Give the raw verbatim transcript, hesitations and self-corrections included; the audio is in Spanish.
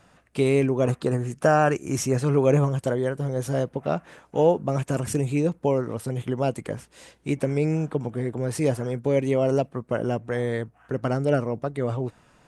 qué lugares quieres visitar y si esos lugares van a estar abiertos en esa época o van a estar restringidos por razones climáticas. Y también, como que, como decías, también poder llevar la, prepa- la pre- preparando la ropa que vas a usar